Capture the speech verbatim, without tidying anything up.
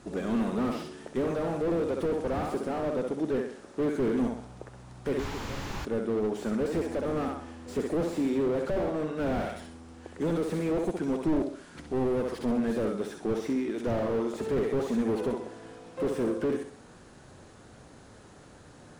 ube, ono, znaš, i onda on volio da to poraste trava, da to bude uvijek, no, pedeset do sedamdeset, kad ona se kosi i uvijek kao ono na rajcu. I onda se mi okupimo tu, o, pošto on ne da da se kosi, da se pre kosi nego što, to se